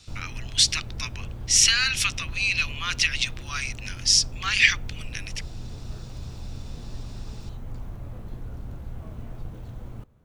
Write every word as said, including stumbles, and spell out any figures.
والمستقطبة سالفة طويلة وما تعجب وايد ناس، ما يحبون نتكلم.